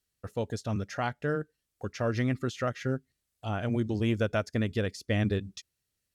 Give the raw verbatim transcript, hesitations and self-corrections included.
are focused on the tractor or charging infrastructure. Uh, and we believe that that's going to get expanded